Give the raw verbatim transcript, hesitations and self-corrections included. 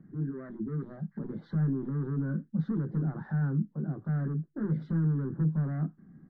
بالوالديها والإحسان إليهما وصلة الأرحام والأقارب والإحسان إلى الفقراء